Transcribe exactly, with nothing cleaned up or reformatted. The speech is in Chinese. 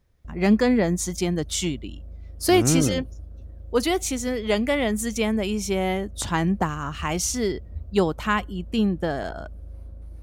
人跟人之间的距离。所以其实、嗯、我觉得其实人跟人之间的一些传达还是有它一定的